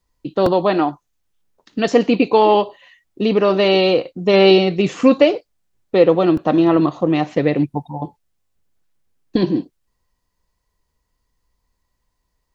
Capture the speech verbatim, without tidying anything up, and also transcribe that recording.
y todo, bueno, no es el típico libro de, de disfrute, pero bueno, también a lo mejor me hace ver un poco.